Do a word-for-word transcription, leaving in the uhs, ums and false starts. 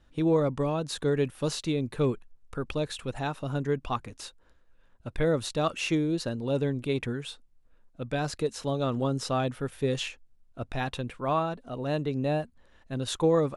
He wore a broad-skirted fustian coat, perplexed with half a hundred pockets, a pair of stout shoes and leathern gaiters, a basket slung on one side for fish, a patent rod, a landing net, and a score of